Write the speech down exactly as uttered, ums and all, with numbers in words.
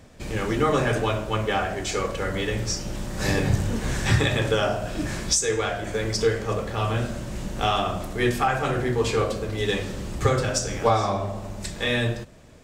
You know, we normally have one one guy who'd show up to our meetings and and uh, say wacky things during public comment. Um, we had five hundred people show up to the meeting protesting us. Wow. And